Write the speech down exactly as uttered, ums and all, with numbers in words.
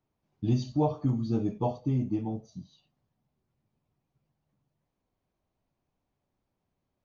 L'espoir que vous avez porté est démenti.